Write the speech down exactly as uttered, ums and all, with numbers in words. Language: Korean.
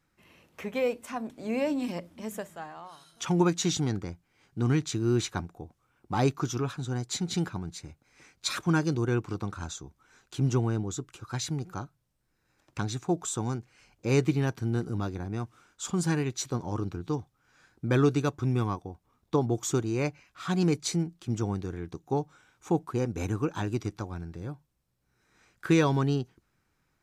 그게 참 유행이 했었어요. 천구백칠십 년대 눈을 지그시 감고 마이크 줄을 한 손에 칭칭 감은 채 차분하게 노래를 부르던 가수 김종호의 모습 기억하십니까? 당시 포크송은 애들이나 듣는 음악이라며 손사래를 치던 어른들도 멜로디가 분명하고 또 목소리에 한이 맺힌 김종호의 노래를 듣고 포크의 매력을 알게 됐다고 하는데요. 그의 어머니